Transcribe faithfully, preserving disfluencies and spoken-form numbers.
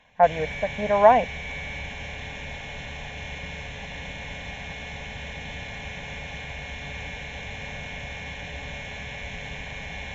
How do you expect me to write?